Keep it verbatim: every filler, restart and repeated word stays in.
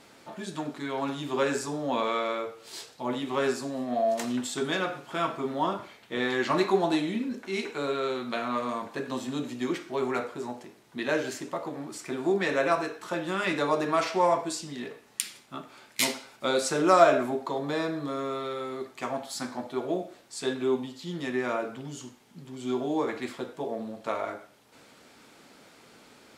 En plus, donc en livraison, euh, en livraison en une semaine à peu près, un peu moins. J'en ai commandé une et euh, ben, peut-être dans une autre vidéo je pourrais vous la présenter. Mais là je ne sais pas comment, ce qu'elle vaut, mais elle a l'air d'être très bien et d'avoir des mâchoires un peu similaires. Hein. Donc euh, celle-là elle vaut quand même euh, quarante ou cinquante euros. Celle de Hobby King elle est à douze euros avec les frais de port, on monte à